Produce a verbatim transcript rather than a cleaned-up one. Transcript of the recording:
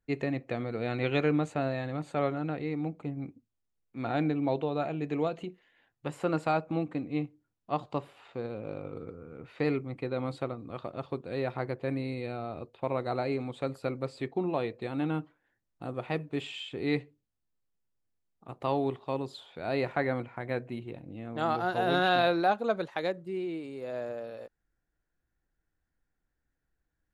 ايه تاني بتعمله يعني غير مثلا، يعني مثلا انا ايه ممكن، مع ان الموضوع ده قل لي دلوقتي، بس انا ساعات ممكن ايه اخطف آه، فيلم كده مثلا، أخ- اخد اي حاجة تاني، آه، اتفرج على اي مسلسل بس يكون لايت. يعني انا ما بحبش ايه اطول خالص في اي حاجة من الحاجات دي، يعني ما اه، بطولش. انا الاغلب الحاجات دي آه،